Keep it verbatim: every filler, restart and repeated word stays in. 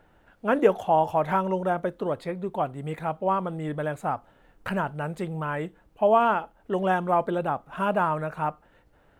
งั้นเดี๋ยวขอขอทางโรงแรมไปตรวจเช็คดูก่อนดีไหมครับว่ามันมีแมลงสาบขนาดนั้นจริงไหมเพราะว่าโรงแรมเราเป็นระดับห้าดาวนะครับ